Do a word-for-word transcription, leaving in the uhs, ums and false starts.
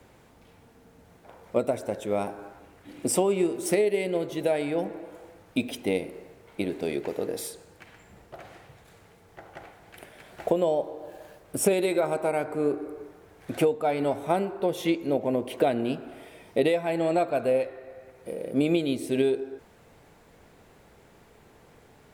私たちはそういう聖霊の時代を生きているということです。この聖霊が働く教会の半年のこの期間に、礼拝の中で耳にする